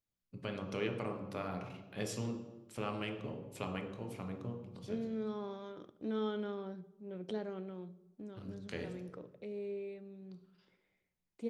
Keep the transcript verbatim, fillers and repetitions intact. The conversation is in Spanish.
Bueno, te voy a preguntar, ¿es un flamenco, flamenco, flamenco? No sé. No, no, no, no, claro, no, no, no es Ok. un flamenco. Em,